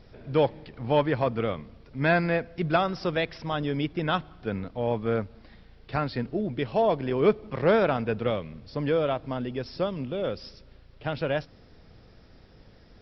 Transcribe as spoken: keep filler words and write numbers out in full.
dock vad vi har drömt. Men eh, ibland så väcks man ju mitt i natten av eh, kanske en obehaglig och upprörande dröm som gör att man ligger sömnlös, kanske resten